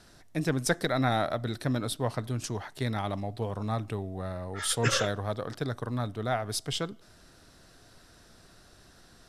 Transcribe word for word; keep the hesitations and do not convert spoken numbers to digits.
انت متذكر انا قبل كم من اسبوع خلدون شو حكينا على موضوع رونالدو وسولشاير وهذا، قلت لك رونالدو لاعب سبيشل